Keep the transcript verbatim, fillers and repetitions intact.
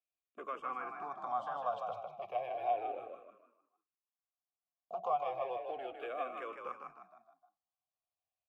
joka saa meidät tuottamaan sellaista, mitä ei hälyä. Kukaan ei halua kurjuutta ja ankeutta,